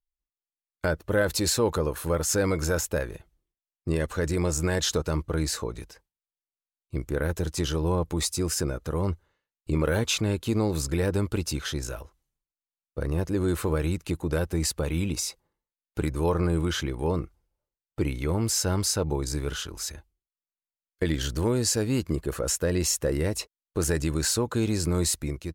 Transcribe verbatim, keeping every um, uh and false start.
Отправьте соколов в Арсемы к заставе. Необходимо знать, что там происходит». Император тяжело опустился на трон и мрачно окинул взглядом притихший зал. Понятливые фаворитки куда-то испарились, придворные вышли вон, прием сам собой завершился. Лишь двое советников остались стоять позади высокой резной спинки